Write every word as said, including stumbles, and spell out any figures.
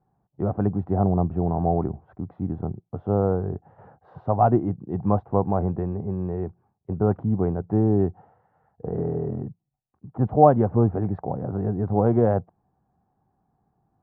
I hvert fald ikke, hvis de har nogle ambitioner om at overleve. Skal vi ikke sige det sådan. Og så, øh, så var det et, et must for dem at hente en, en, øh, en bedre keeper ind. Og det, øh, det tror jeg, de har fået i Falkeskår. Altså, jeg, jeg tror ikke, at